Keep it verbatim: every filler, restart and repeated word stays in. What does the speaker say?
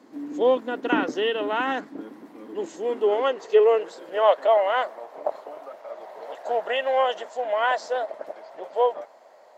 fogo na traseira lá, no fundo do ônibus, aquele ônibus minhocão lá, e cobrindo um ônibus de fumaça, e o povo